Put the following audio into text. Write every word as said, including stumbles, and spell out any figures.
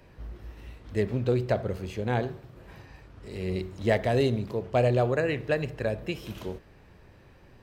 desde el punto de vista profesional eh, y académico para elaborar el plan estratégico